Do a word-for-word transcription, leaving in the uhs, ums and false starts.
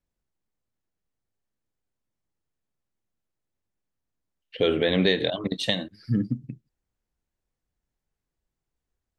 Söz benim değil canım. İçenin.